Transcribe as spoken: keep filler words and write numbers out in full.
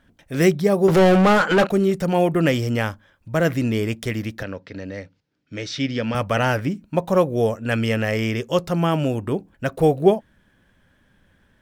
Thengia guthoma na kunyita maundu na ihenya, mbarathi nĩ ĩrĩ kĩririkano kĩnene. Meciria ma mbarathi makoragwo na mĩena ĩrĩ o ta ma mũndũ, na koguo